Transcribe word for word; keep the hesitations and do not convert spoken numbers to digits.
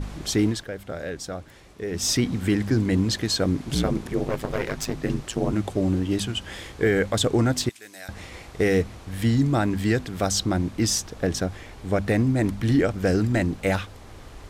sceneskrifter, altså øh, se hvilket menneske, som, som jo refererer til den tornekronede Jesus. Øh, og så undertitlen er øh, Wie man wird, was man ist, altså hvordan man bliver, hvad man er.